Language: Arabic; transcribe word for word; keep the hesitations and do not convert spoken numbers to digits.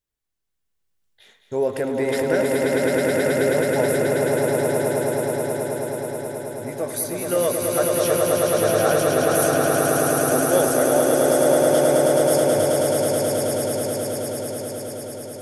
هو كان بخلاف دي تفصيلة محدش يعرف عشان بس الله